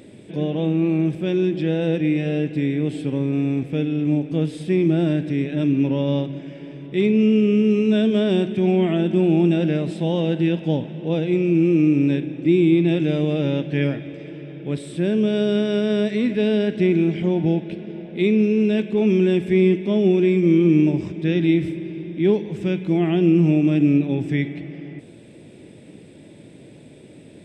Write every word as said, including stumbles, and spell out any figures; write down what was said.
فالجاريات يسرا فالمقسمات أمرا إنما توعدون لصادق وإن الدين لواقع والسماء ذات الحبك إنكم لفي قول مختلف يؤفك عنه من أفك